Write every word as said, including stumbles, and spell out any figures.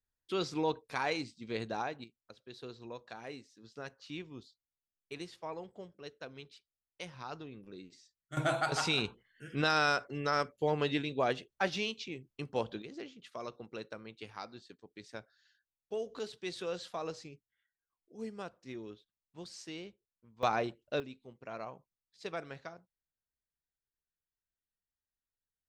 pessoas locais de verdade, as pessoas locais, os nativos, eles falam completamente errado o inglês. Assim, na, na forma de linguagem. A gente, em português, a gente fala completamente errado, se for pensar. Poucas pessoas falam assim, oi, Matheus, você vai ali comprar algo? Você vai no mercado?